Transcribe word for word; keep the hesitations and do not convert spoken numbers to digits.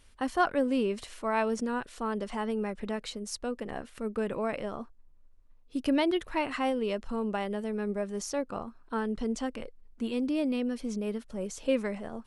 I felt relieved, for I was not fond of having my productions spoken of, for good or ill. He commended quite highly a poem by another member of the circle, on Pentucket, the Indian name of his native place, Haverhill,